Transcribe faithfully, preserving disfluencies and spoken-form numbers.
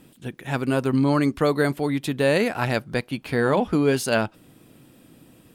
to have another morning program for you today. I have Becky Carroll, who is a